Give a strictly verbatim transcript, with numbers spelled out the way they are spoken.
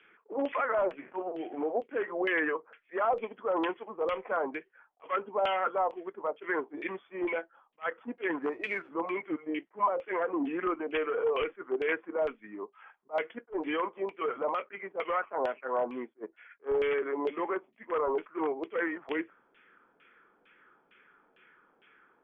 ubufakazi ngokuphekiweyo siyazi ukuthi ngensuku zalamhlanje abantu balapho ukuthi basebenzise imishina bakhiphe nje ilizwi lomuntu liphuma sengani yilo lelo esivele esilaziyo bakhiphe nje yonke into lamapikisi abahlangahlanganise eh lokho esithi kona ngesilungu kuthiwa i-voice